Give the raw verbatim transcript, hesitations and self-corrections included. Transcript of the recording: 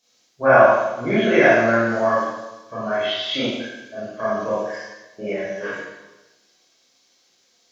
Well, usually I learn more from my sheep than from books, he answered.